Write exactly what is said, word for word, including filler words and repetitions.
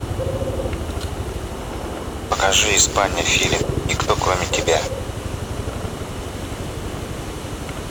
Покажи Испания фильм «Никто, кроме тебя».